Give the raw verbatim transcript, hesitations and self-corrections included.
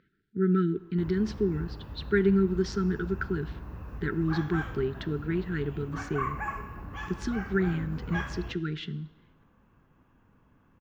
Remote in a dense forest, spreading over the summit of a cliff that rose abruptly to a great height above the sea, but so grand in its situation